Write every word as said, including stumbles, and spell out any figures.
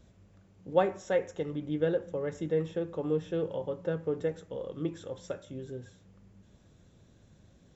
White sites can be developed for residential commercial or hotel projects or a mix of such uses